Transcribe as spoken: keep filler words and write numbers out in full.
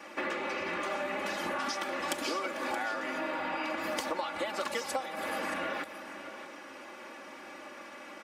Good, Harry. Come on, hands up, get tight.